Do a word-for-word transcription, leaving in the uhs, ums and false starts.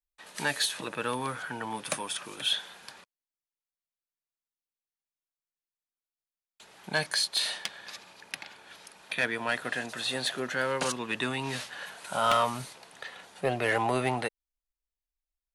Next, flip it over and remove the four screws. Next, grab your micro ten precision screwdriver. What we'll be doing, um, we'll be removing the